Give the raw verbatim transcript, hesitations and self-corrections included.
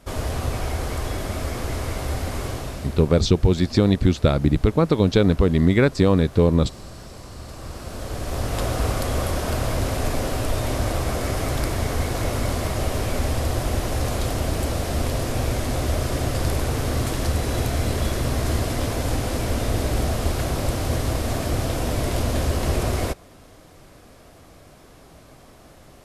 verso posizioni più stabili. Per quanto concerne poi l'immigrazione, torna